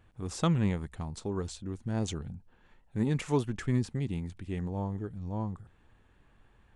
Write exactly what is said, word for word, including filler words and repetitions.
The summoning of the council rested with Mazarin, and the intervals between its meetings became longer and longer.